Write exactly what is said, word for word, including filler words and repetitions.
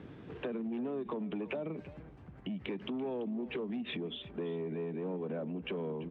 terminó de completar y que tuvo muchos vicios de, de, de obra, mucho,